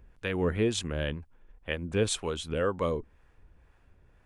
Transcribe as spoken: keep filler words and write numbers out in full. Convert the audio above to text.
They were his men, and this was their boat.